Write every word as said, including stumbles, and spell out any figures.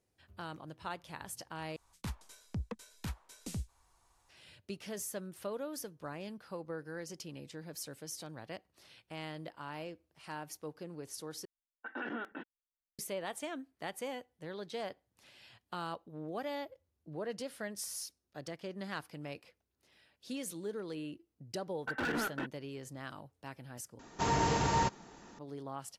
um, on the podcast, I because some photos of Bryan Kohberger as a teenager have surfaced on Reddit, and I have spoken with sources who say that's him, that's it, they're legit. Uh, what a what a difference a decade and a half can make. He is literally double the person that he is now back in high school. Probably lost